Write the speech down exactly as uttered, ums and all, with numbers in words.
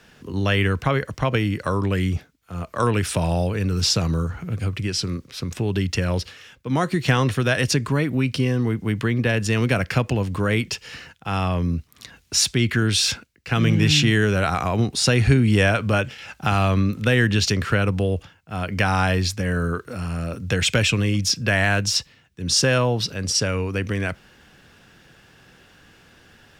later, probably probably early uh, early fall into the summer. I hope to get some some full details. But mark your calendar for that. It's a great weekend. We we bring dads in. We got a couple of great um, speakers coming mm. this year that I, I won't say who yet, but um, they are just incredible uh, guys. They're uh, they're special needs dads themselves, and so they bring that